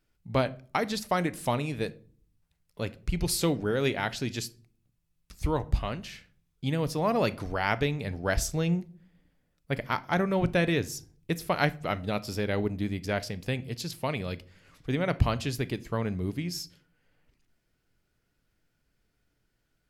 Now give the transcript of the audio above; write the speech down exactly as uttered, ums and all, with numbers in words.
But I just find it funny that like people so rarely actually just throw a punch. You know, it's a lot of like grabbing and wrestling. Like, I, I don't know what that is. It's fun. I, I'm not to say that I wouldn't do the exact same thing. It's just funny. Like, for the amount of punches that get thrown in movies,